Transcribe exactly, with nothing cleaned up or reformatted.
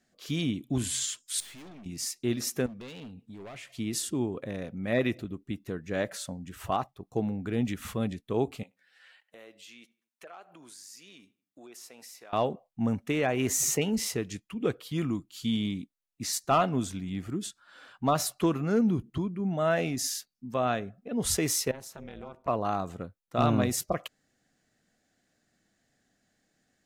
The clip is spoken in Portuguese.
que os, os filmes, eles também, e eu acho que isso é mérito do Peter Jackson, de fato, como um grande fã de Tolkien, é de traduzir o essencial, manter a essência de tudo aquilo que está nos livros, mas tornando tudo mais, vai, eu não sei se essa é a melhor palavra, tá? Hum. Mas para